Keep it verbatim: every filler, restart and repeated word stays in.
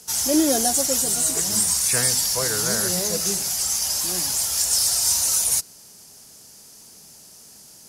Giant spider there.